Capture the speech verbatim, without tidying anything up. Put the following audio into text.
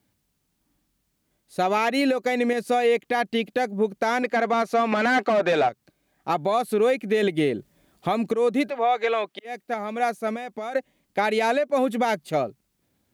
सवारी लोकनिमे सँ एकटा टिकटक भुगतान करबासँ मना कऽ देलक आ बस रोकि देल गेल। हम क्रोधित भऽ गेलहुँ किएक तँ हमरा समय पर कार्यालय पहुँचबाक छल।